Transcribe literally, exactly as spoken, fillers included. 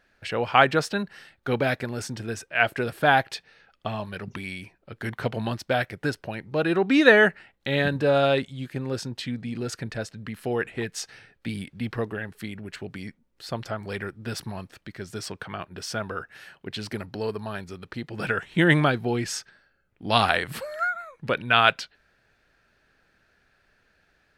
show. Hi, Justin. Go back and listen to this after the fact. Um, it'll be a good couple months back at this point, but it'll be there, and uh, you can listen to the list contested before it hits the deprogram feed, which will be sometime later this month, because this will come out in December, which is going to blow the minds of the people that are hearing my voice live, but not